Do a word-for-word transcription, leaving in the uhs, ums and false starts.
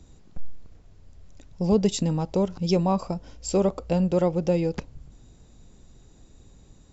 лодочный мотор ямаха сорок эндура выдает